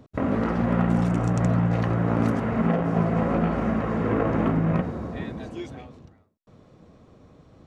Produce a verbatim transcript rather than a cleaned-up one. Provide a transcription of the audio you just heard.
Excuse me.